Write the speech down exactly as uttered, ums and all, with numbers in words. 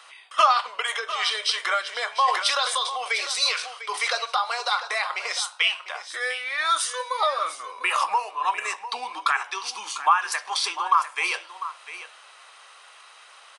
Ah, briga de gente grande, meu irmão, tira suas nuvenzinhas, tu fica do tamanho da terra, me respeita. Que isso, mano? Meu irmão, meu nome é Netuno, cara, Deus dos mares, é Poseidon na veia.